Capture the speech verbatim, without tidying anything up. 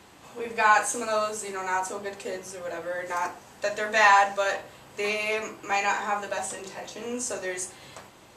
we've got some of those, you know, not so good kids or whatever. Not that they're bad, but they might not have the best intentions. So there's